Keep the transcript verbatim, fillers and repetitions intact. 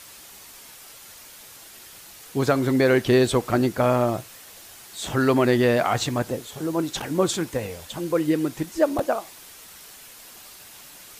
우상숭배를 계속하니까 솔로몬에게 아심하되, 솔로몬이 젊었을 때예요. 창벌 예물 드리자마자